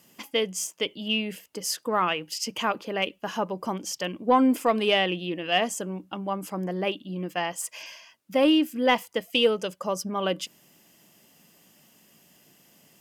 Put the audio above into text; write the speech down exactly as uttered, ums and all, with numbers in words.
methods that you've described to calculate the Hubble constant, one from the early universe and, and one from the late universe, they've left the field of cosmology